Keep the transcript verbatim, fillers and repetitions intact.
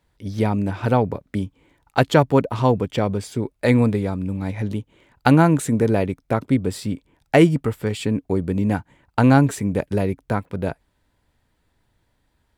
ꯌꯥꯝꯅ ꯍꯔꯥꯎꯕ ꯄꯤ꯫ ꯑꯆꯥꯄꯣꯠ ꯑꯍꯥꯎꯕ ꯆꯥꯕꯁꯨ ꯑꯩꯉꯣꯟꯗ ꯌꯥꯝ ꯅꯨꯡꯉꯥꯏꯍꯜꯂꯤ꯫ ꯑꯉꯥꯡꯁꯤꯡꯗ ꯂꯥꯏꯔꯤꯛ ꯇꯥꯛꯄꯤꯕꯁꯤ ꯑꯩꯒꯤ ꯄ꯭ꯔꯣꯐꯦꯁꯟ ꯑꯣꯏꯕꯅꯤꯅ ꯑꯉꯥꯡꯁꯤꯡꯗ ꯂꯥꯏꯔꯤꯛ ꯇꯥꯛꯄꯗ